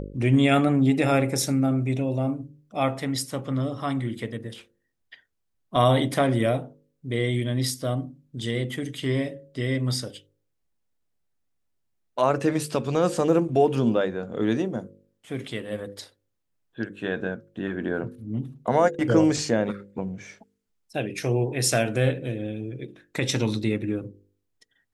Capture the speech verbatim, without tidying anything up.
Dünyanın yedi harikasından biri olan Artemis Tapınağı hangi ülkededir? A. İtalya, B. Yunanistan, C. Türkiye, D. Mısır. Artemis Tapınağı sanırım Bodrum'daydı. Öyle değil mi? Türkiye'de, evet. Türkiye'de diye biliyorum. Hı. Ama Doğru. yıkılmış yani yıkılmış. Tabii çoğu eserde e, kaçırıldı diye biliyorum.